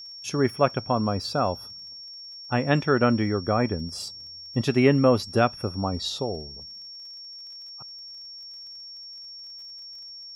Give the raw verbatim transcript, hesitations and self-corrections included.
should reflect upon myself, I entered under your guidance into the inmost depth of my soul.